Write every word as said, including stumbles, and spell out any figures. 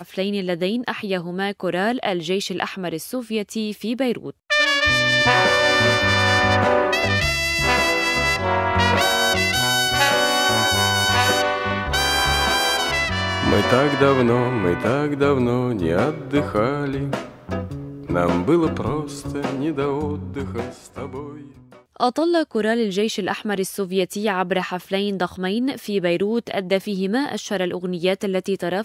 الحفلين اللذين أحياهما كورال الجيش الأحمر السوفيتي في بيروت. Мы так давно, мы так давно не отдыхали. Нам было просто не до отдыха с тобой. أطل كورال الجيش الأحمر السوفيتي عبر حفلين ضخمين في بيروت أدى فيهما أشهر الأغنيات التي ترافقت